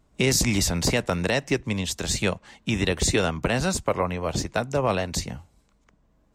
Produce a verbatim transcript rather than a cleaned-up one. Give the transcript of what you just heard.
És llicenciat en Dret i Administració i Direcció d'Empreses per la Universitat de València.